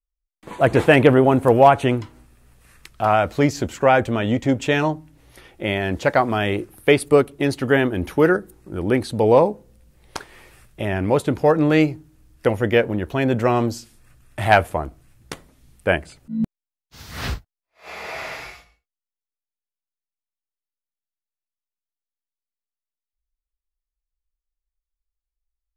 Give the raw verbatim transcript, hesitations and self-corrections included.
I'd like to thank everyone for watching. Uh, please subscribe to my YouTube channel and check out my Facebook, Instagram, and Twitter. The links below. And most importantly, don't forget, when you're playing the drums, have fun. Thanks.